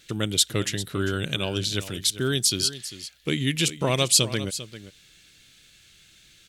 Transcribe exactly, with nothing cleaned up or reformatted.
tremendous coaching career and all these different experiences. But you just brought up something that